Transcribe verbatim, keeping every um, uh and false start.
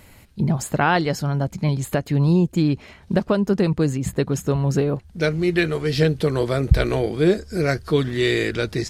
in Australia, sono andati negli Stati Uniti. Da quanto tempo esiste questo museo? Dal millenovecentonovantanove, raccoglie la testimonianza